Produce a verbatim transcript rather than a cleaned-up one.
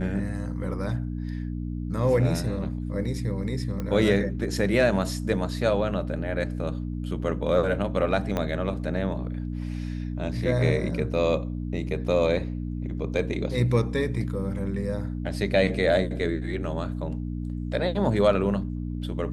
Eh, ¿verdad? O No, buenísimo, sea, buenísimo, buenísimo. La verdad oye, que te- sería demas- demasiado bueno tener estos superpoderes, ¿no? Pero lástima que no los tenemos, viejo. Así que, y que acá todo, y que todo es hipotético, así que, hipotético en realidad. así que hay que, hay que vivir nomás con. Tenemos igual algunos superpoderes